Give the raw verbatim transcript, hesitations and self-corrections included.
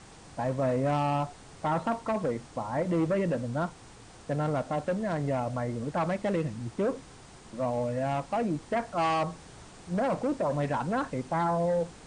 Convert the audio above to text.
Tại vì uh, tao sắp có việc phải đi với gia đình mình đó, cho nên là tao tính uh, nhờ mày gửi tao mấy cái liên hệ gì trước. Rồi uh, có gì chắc uh, nếu mà cuối tuần mày rảnh á thì tao